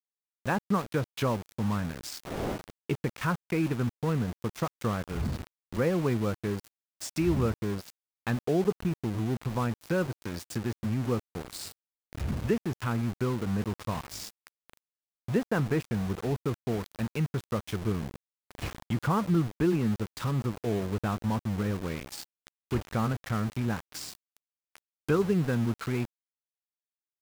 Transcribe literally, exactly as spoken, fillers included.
That's not just jobs for miners. It's a cascade of employment for truck drivers, railway workers, steel workers, and all the people who will provide services to this new workforce. This is how you build a middle class. This ambition would also force an infrastructure boom. You can't move billions of tons of ore without modern railways, which Ghana currently lacks. Building them would create